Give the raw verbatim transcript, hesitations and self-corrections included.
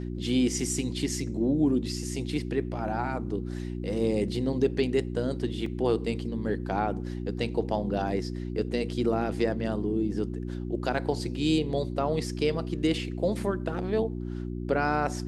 de se sentir seguro, de se sentir preparado, é, de não depender tanto de, pô, eu tenho que ir no mercado, eu tenho que comprar um gás, eu tenho que ir lá ver a minha luz. Eu te... O cara conseguir montar um esquema que deixe confortável para